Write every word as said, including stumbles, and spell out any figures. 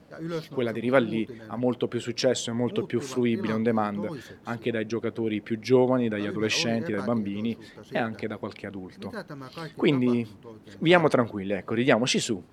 Quella deriva lì ha molto più successo, è molto più fruibile on demand anche dai giocatori più giovani, dagli adolescenti, dai bambini e anche da qualche adulto. Quindi viviamo tranquilli, ecco, ridiamoci su